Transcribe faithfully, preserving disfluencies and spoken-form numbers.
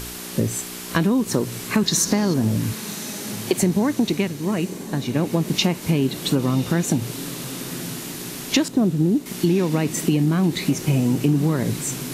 this, and also how to spell the name. It's important to get it right, as you don't want the cheque paid to the wrong person. Just underneath, Leo writes the amount he's paying in words.